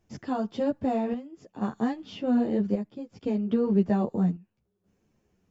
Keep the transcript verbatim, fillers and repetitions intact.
In this culture, parents are unsure if their kids can do without one.